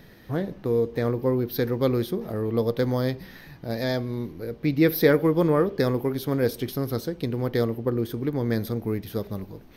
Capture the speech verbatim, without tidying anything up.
হয় তো তেওঁলোকৰ ৱেবছাইটৰ পৰা লৈছো আৰু লগতে মই পিডিএফ শ্বেয়াৰ কৰিব নোৱাৰো তেওঁলোকৰ কিছুমান ৰেষ্ট্ৰিকশনছ আছে কিন্তু মই তেওঁলোকৰ পৰা লৈছো বুলি মই মেনশন কৰি দিছো আপোনালোকক